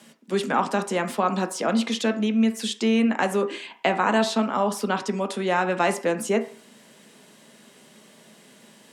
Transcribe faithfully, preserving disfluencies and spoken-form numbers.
wo ich mir auch dachte, ja, am Vorabend hat sich auch nicht gestört, neben mir zu stehen. Also er war da schon auch so nach dem Motto, ja, wer weiß, wer uns jetzt